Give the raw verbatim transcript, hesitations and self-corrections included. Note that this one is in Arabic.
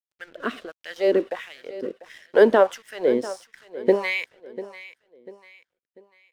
من أحلى التجارب بحياتي، إنه أنت عم تشوفي ناس هن